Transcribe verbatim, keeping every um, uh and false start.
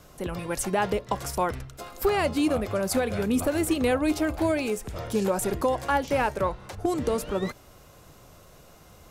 de la Universidad de Oxford. Fue allí donde conoció al guionista de cine Richard Curtis, quien lo acercó al teatro. Juntos produjeron